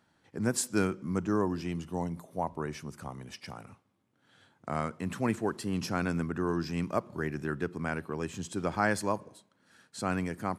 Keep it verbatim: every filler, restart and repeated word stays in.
And that's the Maduro regime's growing cooperation with Communist China. Uh, in twenty fourteen, China and the Maduro regime upgraded their diplomatic relations to the highest levels, signing a comprehensive